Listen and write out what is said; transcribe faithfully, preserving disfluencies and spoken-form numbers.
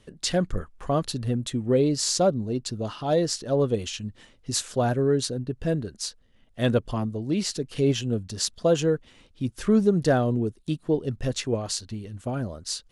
temper prompted him to raise suddenly to the highest elevation his flatterers and dependents, and upon the least occasion of displeasure he threw them down with equal impetuosity and violence.